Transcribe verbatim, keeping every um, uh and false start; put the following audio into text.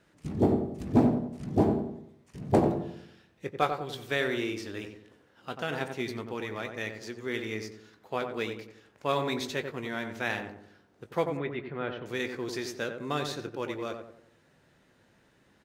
It buckles very easily. I don't have to use my body weight there because it really is quite weak. By all means check on your own van. The problem with your commercial vehicles is that most of the bodywork